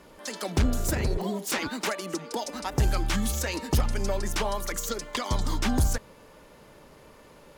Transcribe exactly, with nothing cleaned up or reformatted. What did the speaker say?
think I'm Wu-Tang, Wu-Tang, ready to ball. I think I'm Usain, dropping all these bombs like Saddam Hussein.